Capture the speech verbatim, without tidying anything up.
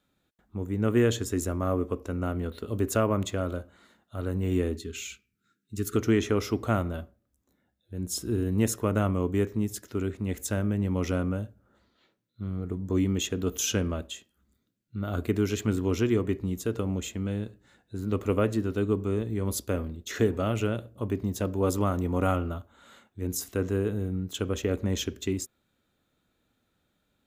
Mówi, no wiesz, jesteś za mały pod ten namiot, obiecałam ci, ale, ale nie jedziesz. I dziecko czuje się oszukane, więc nie składamy obietnic, których nie chcemy, nie możemy lub boimy się dotrzymać. No, a kiedy już żeśmy złożyli obietnicę, to musimy doprowadzić do tego, by ją spełnić. Chyba że obietnica była zła, niemoralna, więc wtedy trzeba się jak najszybciej